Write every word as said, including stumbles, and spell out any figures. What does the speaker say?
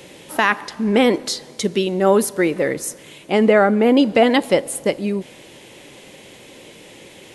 in fact meant to be nose breathers, and there are many benefits that you